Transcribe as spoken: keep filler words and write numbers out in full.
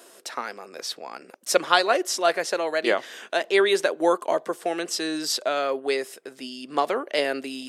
time on this one. Some highlights, like I said already. Yeah. Uh, areas that work are performances uh, with the mother and the